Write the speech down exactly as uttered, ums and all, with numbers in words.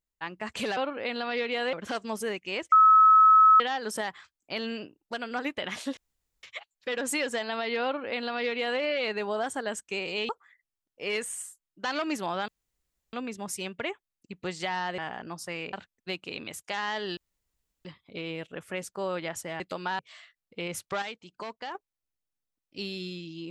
blanca que la en la mayoría de verdad no sé de qué es. Literal, o sea, en, bueno, no literal, pero sí, o sea, en la mayor, en la mayoría de, de bodas a las que he ido es, dan lo mismo, dan lo mismo siempre, y pues ya, de- no sé, de que mezcal, eh, refresco, ya sea de tomar eh, Sprite y Coca, y